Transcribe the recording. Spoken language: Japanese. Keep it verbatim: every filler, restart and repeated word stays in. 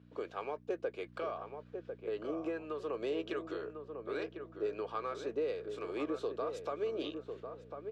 溜まってった結果、人間のその免疫力の話でそのウイルスを出すために